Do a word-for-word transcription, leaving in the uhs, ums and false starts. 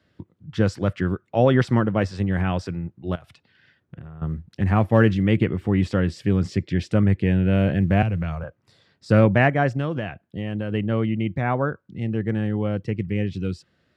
just left your all your smart devices in your house and left? Um, and how far did you make it before you started feeling sick to your stomach and uh, and bad about it? So bad guys know that, and uh, they know you need power, and they're going to uh, take advantage of those